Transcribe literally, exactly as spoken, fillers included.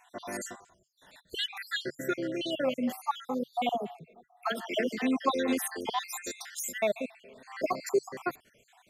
everyone's